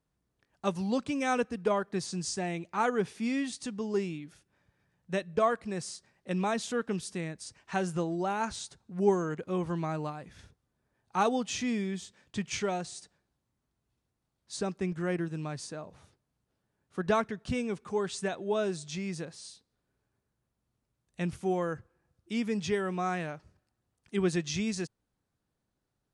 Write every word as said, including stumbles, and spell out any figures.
of looking out at the darkness and saying, I refuse to believe that darkness and my circumstance has the last word over my life. I will choose to trust something greater than myself. For Doctor King, of course, that was Jesus. And for even Jeremiah, it was a Jesus